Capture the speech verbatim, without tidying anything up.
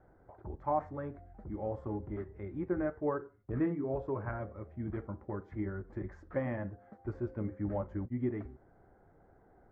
optical toss link. You also get an Ethernet port, and then you also have a few different ports here to expand the system if you want to. You get a